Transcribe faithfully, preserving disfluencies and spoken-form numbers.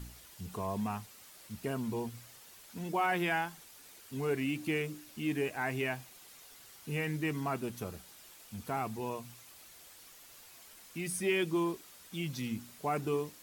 nke ọma. Nke mbụ, ngwaahịa nwere ike ire ahịa ihe ndị mmadụ chọrọ. Nke abụọ, isi ego iji kwado